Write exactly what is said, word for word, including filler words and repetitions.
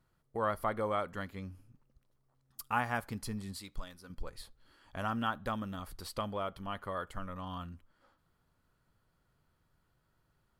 or if I go out drinking, I have contingency plans in place. And I'm not dumb enough to stumble out to my car, turn it on,